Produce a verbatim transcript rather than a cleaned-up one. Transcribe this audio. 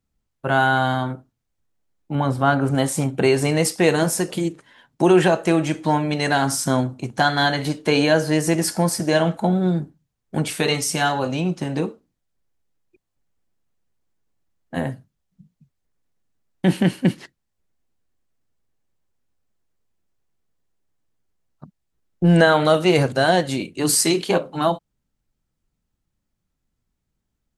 para umas vagas nessa empresa e na esperança que, por eu já ter o diploma em mineração e estar na área de T I, às vezes eles consideram como um, um diferencial ali, entendeu? É. Não, na verdade, eu sei que a maior